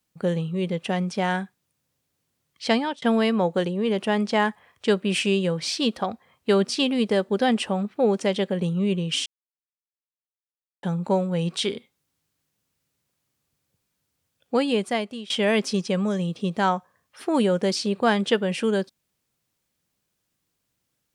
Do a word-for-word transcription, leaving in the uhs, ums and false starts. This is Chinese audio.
某个领域的专家。想要成为某个领域的专家，就必须有系统、有纪律的不断重复在这个领域里成功为止。我也在第十二期节目里提到《富有的习惯》这本书的